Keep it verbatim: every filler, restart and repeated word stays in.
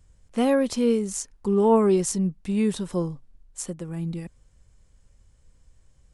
"There it is, glorious and beautiful," said the reindeer.